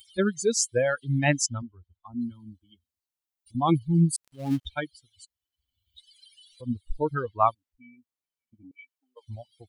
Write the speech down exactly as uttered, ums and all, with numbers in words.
There exist there immense numbers of unknown beings, among whom swarm types of the from the porter of Laventine to the maker of multiple